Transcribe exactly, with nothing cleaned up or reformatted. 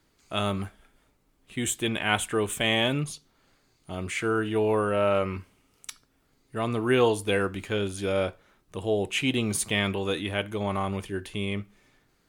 Um, Houston Astro fans, I'm sure you're um, you're on the reels there because uh, the whole cheating scandal that you had going on with your team.